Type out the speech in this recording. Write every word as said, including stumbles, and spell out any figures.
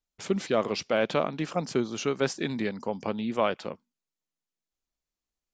fünf Jahre später an die französische Westindien-Kompanie weiter.